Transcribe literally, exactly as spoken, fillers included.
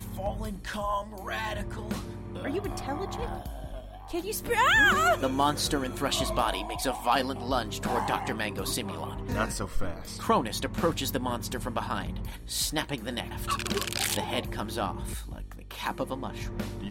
Fallen calm radical. Are you intelligent? Can you sp- ah! The monster in Thrush's body makes a violent lunge toward Doctor Mango Simulon. Not so fast. Cronus approaches the monster from behind, snapping the neck. The head comes off like the cap of a mushroom.